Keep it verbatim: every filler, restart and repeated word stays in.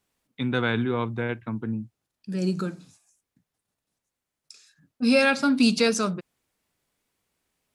in the value of that company. Very good. Here are some features of